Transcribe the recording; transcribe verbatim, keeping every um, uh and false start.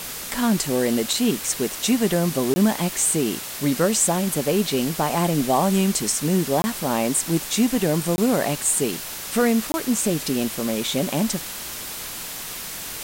Contour in the cheeks with Juvederm Voluma X C. Reverse signs of aging by adding volume to smooth laugh lines with Juvederm Volure X C. For important safety information and to